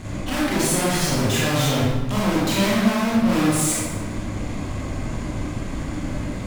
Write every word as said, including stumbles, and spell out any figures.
After searching the treasure, and return home in peace.